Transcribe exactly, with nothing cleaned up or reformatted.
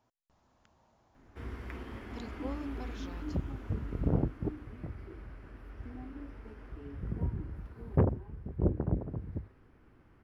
Приколы поржать.